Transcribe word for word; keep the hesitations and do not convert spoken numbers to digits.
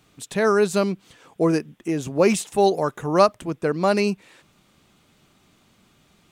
terrorism or that is wasteful or corrupt with their money.